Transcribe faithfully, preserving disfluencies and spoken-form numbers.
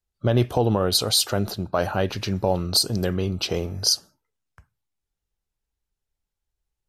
Many polymers are strengthened by hydrogen bonds in their main chains.